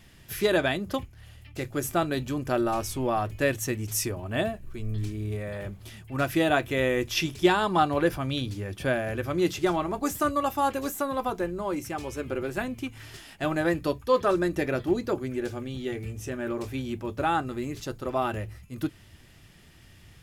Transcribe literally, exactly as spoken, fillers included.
Fiera Evento, che quest'anno è giunta alla sua terza edizione, quindi è una fiera che ci chiamano le famiglie, cioè le famiglie ci chiamano: ma quest'anno la fate, quest'anno la fate, e noi siamo sempre presenti. È un evento totalmente gratuito, quindi le famiglie insieme ai loro figli potranno venirci a trovare in tutti